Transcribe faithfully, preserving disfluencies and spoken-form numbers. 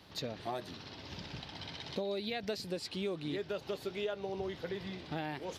अच्छा हाँ जी। तो ये दस दस की होगी, ये दस दस की या नौ नौ ही खड़ी थी। हाँ।